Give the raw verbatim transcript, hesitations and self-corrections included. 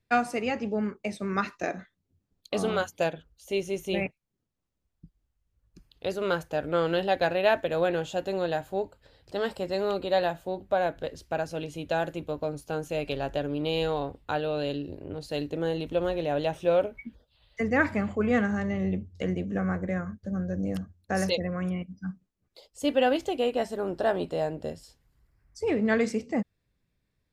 No, sería tipo un, es un máster. Es un Oh, máster, sí, sí, sí. sí. Es un máster, no, no es la carrera, pero bueno, ya tengo la F U C. El tema es que tengo que ir a la F U C para, pe- para solicitar tipo constancia de que la terminé o algo del, no sé, el tema del diploma que le hablé a Flor. El tema es que en julio nos dan el, el diploma, creo, tengo entendido. Está la Sí. ceremonia y eso. Sí, pero viste que hay que hacer un trámite antes. Sí, ¿no lo hiciste?